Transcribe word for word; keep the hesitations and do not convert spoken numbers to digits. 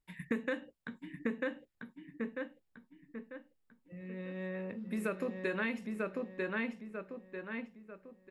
えー、ビザ取ってない、ビザ取ってない、ビザ取ってない、ビザ取って